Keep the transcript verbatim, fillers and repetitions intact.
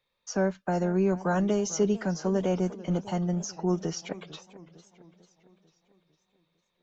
Served by the Rio Grande City Consolidated Independent School District.